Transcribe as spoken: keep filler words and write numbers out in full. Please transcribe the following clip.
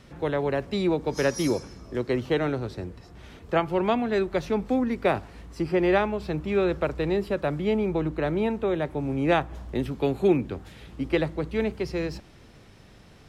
Colaborativo, cooperativo, lo que dijeron los docentes. Transformamos la educación pública si generamos sentido de pertenencia, también involucramiento de la comunidad en su conjunto, y que las cuestiones que se desarrollan